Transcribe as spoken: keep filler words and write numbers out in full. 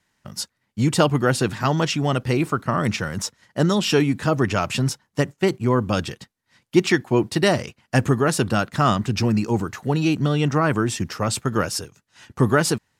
You tell Progressive how much you want to pay for car insurance, and they'll show you coverage options that fit your budget. Get your quote today at Progressive dot com to join the over twenty-eight million drivers who trust Progressive. Progressive.